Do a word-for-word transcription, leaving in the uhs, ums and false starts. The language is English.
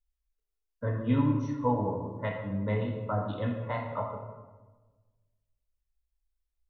A huge hole had been made by the impact of the